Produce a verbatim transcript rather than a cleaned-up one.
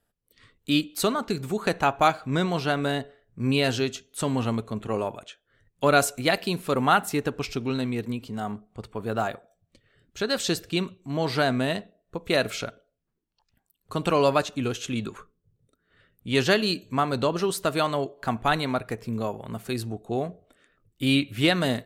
I co na tych dwóch etapach my możemy mierzyć, co możemy kontrolować oraz jakie informacje te poszczególne mierniki nam podpowiadają. Przede wszystkim możemy, po pierwsze, kontrolować ilość leadów. Jeżeli mamy dobrze ustawioną kampanię marketingową na Facebooku i wiemy,